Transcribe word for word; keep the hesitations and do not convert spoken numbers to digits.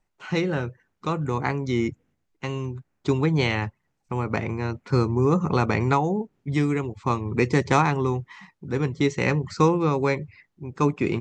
thấy là có đồ ăn gì ăn chung với nhà, xong rồi bạn ờ, thừa mứa hoặc là bạn nấu dư ra một phần để cho chó ăn luôn, để mình chia sẻ một số ờ, quan câu chuyện